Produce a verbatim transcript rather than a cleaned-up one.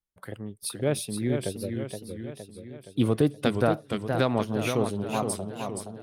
кормить себя, семью и так далее. И вот эти тогда, тогда можно еще заниматься